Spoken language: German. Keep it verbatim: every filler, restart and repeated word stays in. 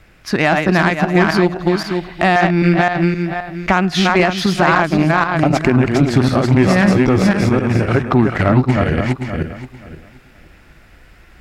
zuerst eine Alkoholsucht, ähm, ähm, ganz schwer zu sagen. Ganz generell zu sagen ist, dass eine Alkoholkrankheit